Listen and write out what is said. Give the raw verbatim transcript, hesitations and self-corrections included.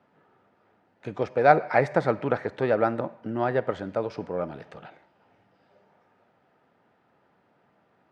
que Cospedal, a estas alturas que estoy hablando, no haya presentado su programa electoral.